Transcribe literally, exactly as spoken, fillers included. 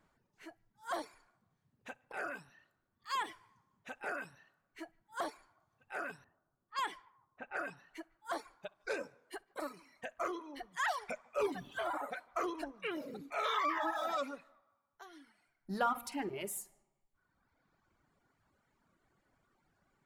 Love tennis?